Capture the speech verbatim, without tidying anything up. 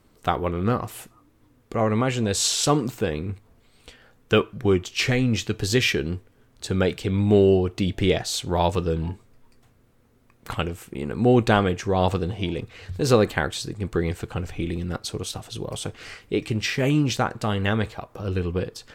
that one enough. But I would imagine there's something that would change the position to make him more D P S rather than kind of, you know, more damage rather than healing. There's other characters that you can bring in for kind of healing and that sort of stuff as well. So it can change that dynamic up a little bit.